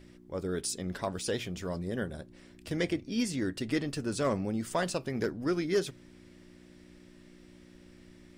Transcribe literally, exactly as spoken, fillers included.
whether it's in conversations or on the internet, can make it easier to get into the zone when you find something that really is